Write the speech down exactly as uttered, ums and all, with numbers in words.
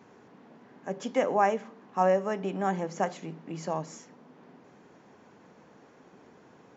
A cheated wife, however, did not have such re resource.